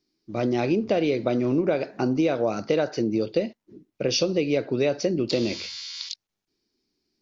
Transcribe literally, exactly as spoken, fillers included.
Baina agintariek baino onura handiagoa ateratzen diote presondegia kudeatzen dutenek.